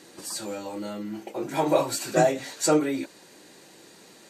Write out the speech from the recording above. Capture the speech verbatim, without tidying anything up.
tutorial on um, on drum rolls today. Somebody